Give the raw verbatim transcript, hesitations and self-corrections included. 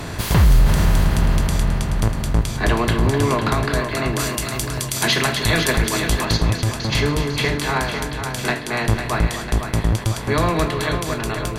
I don't want to rule or conquer anyone. I should like to help everyone if possible. Jew, Gentile, black man, white. We all want to help one another.